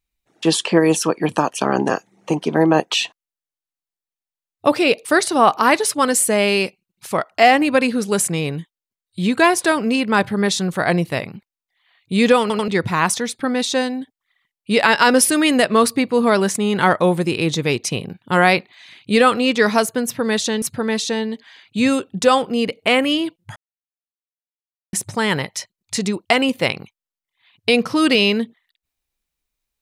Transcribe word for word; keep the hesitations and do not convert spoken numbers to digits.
Just curious what your thoughts are on that. Thank you very much. Okay, first of all, I just want to say for anybody who's listening, you guys don't need my permission for anything. You don't need your pastor's permission. You, I, I'm assuming that most people who are listening are over the age of eighteen, all right? You don't need your husband's permission. permission. You don't need any person on this planet to do anything, including